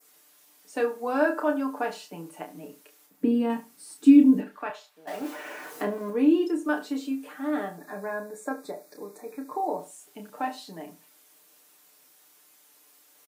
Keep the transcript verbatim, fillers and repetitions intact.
So work on your questioning technique. Be a student of questioning and read as much as you can around the subject or take a course in questioning.